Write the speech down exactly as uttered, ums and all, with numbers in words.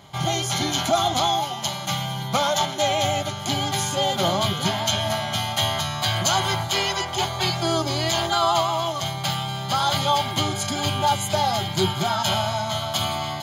Place to come home, but I never could settle down. Lovely fever kept me moving on. My own boots could not stand the ground.